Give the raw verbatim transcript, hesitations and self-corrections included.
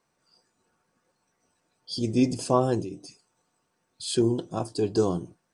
He did find it, soon after dawn.